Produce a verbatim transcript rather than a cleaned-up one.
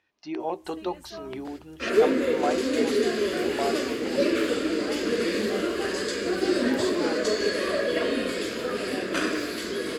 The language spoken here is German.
Die orthodoxen Juden stammten meist aus dem ehemaligen Osten.